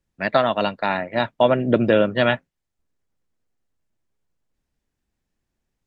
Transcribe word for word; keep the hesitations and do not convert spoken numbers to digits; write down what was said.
แม้ตอนออกกำลังกายใช่ปะเพราะมันเดิมๆใช่ไหม